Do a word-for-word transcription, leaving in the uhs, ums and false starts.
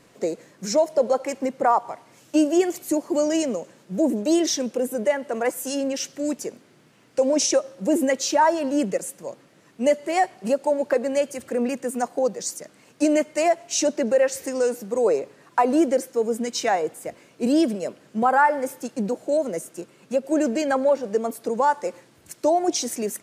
в жовто-блакитний прапор. І він в цю хвилину був більшим президентом Росії, ніж Путін. Тому що визначає лідерство не те, в якому кабінеті в Кремлі ти знаходишся, і не те, що ти береш силою зброї, а лідерство визначається рівнем моральності і духовності, яку людина може демонструвати, в тому числі в